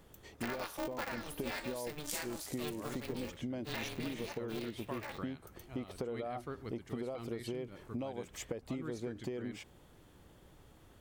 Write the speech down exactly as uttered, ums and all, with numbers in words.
E há stock em potencial que fica neste momento disponível para o Executivo Técnico e que trará e que poderá trazer novas perspectivas em termos